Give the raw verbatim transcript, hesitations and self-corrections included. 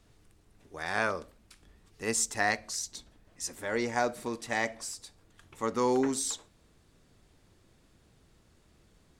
Well, this text is a very helpful text for those